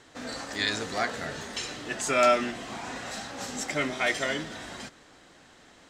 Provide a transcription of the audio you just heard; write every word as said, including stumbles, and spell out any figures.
It is a black card. It's um, it's kind of a high card.